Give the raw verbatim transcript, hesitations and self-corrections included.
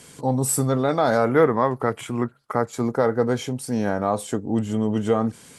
Onun sınırlarını ayarlıyorum abi. Kaç yıllık kaç yıllık arkadaşımsın yani. Az çok ucunu bucağını